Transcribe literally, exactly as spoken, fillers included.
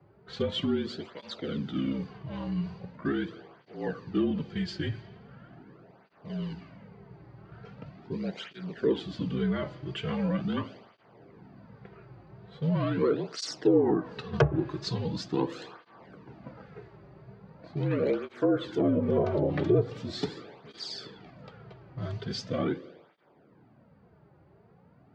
accessories if one's going to um, upgrade or build a P C. Um, so I'm actually in the process of doing that for the channel right now. So anyway, let's start. Look at some of the stuff. So anyway, the first item that I have on the list is, is anti-static